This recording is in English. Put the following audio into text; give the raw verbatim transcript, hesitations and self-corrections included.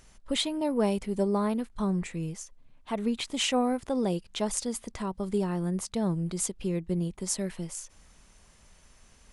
pushing their way through the line of palm trees, had reached the shore of the lake just as the top of the island's dome disappeared beneath the surface.